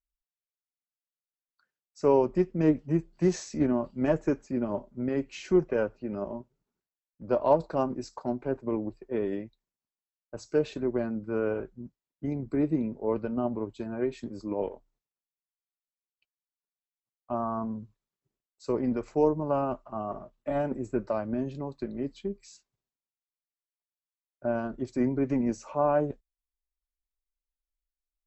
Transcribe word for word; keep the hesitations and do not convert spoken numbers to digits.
So this make this, this you know method you know make sure that you know the outcome is compatible with A, especially when the inbreeding or the number of generations is low. Um, so in the formula, uh, n is the dimension of the matrix, and if the inbreeding is high,